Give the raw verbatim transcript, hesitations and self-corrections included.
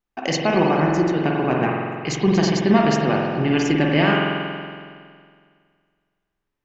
esparru garrantzitsuetako bat da, hezkuntza sistema beste bat, unibertsitatea...